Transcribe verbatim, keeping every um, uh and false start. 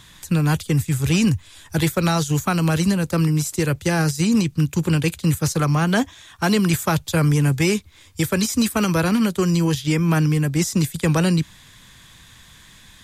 ty nanatrika ny fivoriana rehefa nahazo fanamarinana tamin'ny ministera piazy ny tompona andraikitry ny fahasalamana any amin'ny faritra Menabe. Efa nisy ny fanambarana nataon'ny O G M any Menabe sy ny fikambanany